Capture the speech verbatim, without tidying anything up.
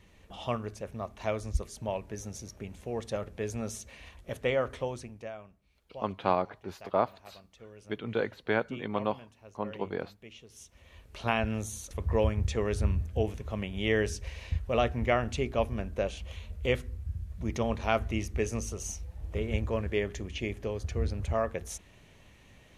Hundreds, if not thousands, of small businesses being forced out of business. If they are closing down. Am Tag des Drafts wird unter Experten immer noch kontrovers. Plans for growing tourism over the coming years. Well, I can guarantee government that if we don't have these businesses, they ain't going to be able to achieve those tourism targets.